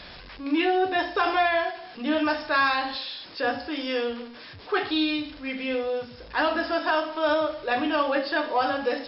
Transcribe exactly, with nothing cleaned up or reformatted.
New this summer, new mustache, just for you. Quickie reviews. I hope this was helpful. Let me know which of all of this